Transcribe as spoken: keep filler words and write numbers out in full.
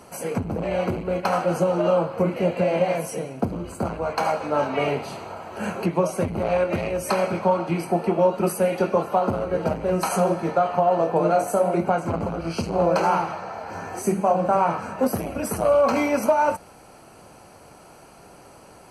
Nem alimentadas ou não, porque perecem. Tudo está guardado na mente. O que você quer nem sempre condiz com o que o outro sente. Eu tô falando de atenção que dá cola, coração me faz maconha chorar. Se faltar, um simples sorriso vazio.